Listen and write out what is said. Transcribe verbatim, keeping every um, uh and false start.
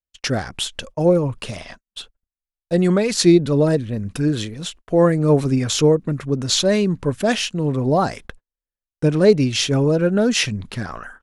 straps to oil cans, and you may see delighted enthusiasts poring over the assortment with the same professional delight that ladies show at an ocean counter.